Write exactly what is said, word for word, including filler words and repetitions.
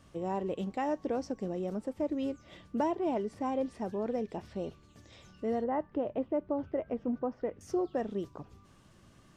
Agregarle en cada trozo que vayamos a servir va a realzar el sabor del café. De verdad que este postre es un postre súper rico.